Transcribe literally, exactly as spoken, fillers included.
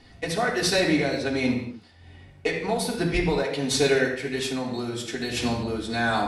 It's hard to say because, I mean, it, most of the people that consider traditional blues traditional blues now